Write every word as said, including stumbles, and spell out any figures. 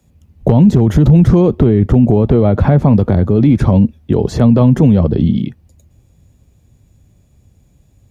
广九直通车对中国对外开放的改革历程有相当重要的意义。